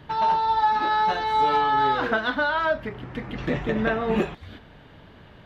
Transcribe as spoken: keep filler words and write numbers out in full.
That's so weird. Picky, picky, picky, no.